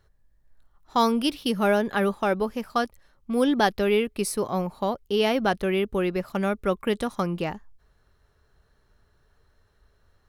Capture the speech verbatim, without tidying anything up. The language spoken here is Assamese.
সংগীত শিহৰণ আৰু সৰ্বশেষত মূল বাতৰিৰ কিছু অংশ এয়াই বাতৰিৰ পৰিৱেশনৰ প্ৰকৃত সংজ্ঞা